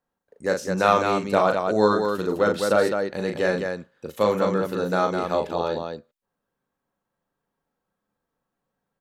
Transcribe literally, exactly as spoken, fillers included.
That's nami dot org for the website, and again, the phone number for the NAMI helpline.